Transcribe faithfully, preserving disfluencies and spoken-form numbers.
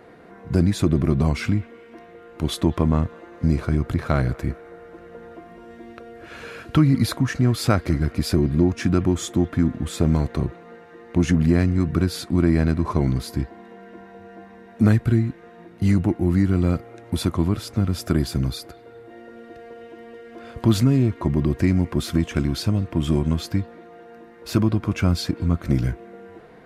da niso dobrodošli, postopoma nehajo prihajati. To je izkušnja vsakega, ki se odloči, da bo vstopil v samoto, po življenju brez urejene duhovnosti. Najprej jih bo ovirala vsakovrstna raztresenost. Pozneje, ko bodo temu posvečali vse manj pozornosti, se bodo počasi umaknile.